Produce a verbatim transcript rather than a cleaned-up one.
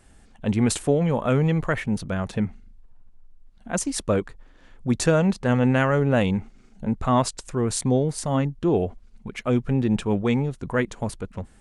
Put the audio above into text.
and you must form your own impressions about him." As he spoke, we turned down a narrow lane and passed through a small side door which opened into a wing of the great hospital.